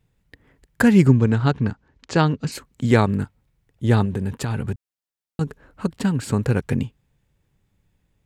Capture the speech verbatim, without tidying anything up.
ꯀꯔꯤꯒꯨꯝꯕ ꯅꯍꯥꯛꯅ ꯆꯥꯡ ꯑꯁꯨꯛ ꯌꯥꯝꯅ ꯌꯥꯝꯗꯅ ꯆꯥꯔꯕꯗꯤ ꯅꯍꯥꯛ ꯍꯛꯆꯥꯡ ꯁꯣꯟꯊꯔꯛꯀꯅꯤ꯫